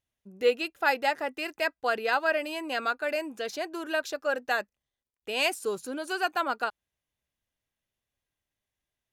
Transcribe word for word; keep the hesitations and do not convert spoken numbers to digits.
उद्देगीक फायद्याखातीर ते पर्यावरणीय नेमांकडेन जशें दुर्लक्ष करतात तें सोंसूं नजो जाता म्हाका.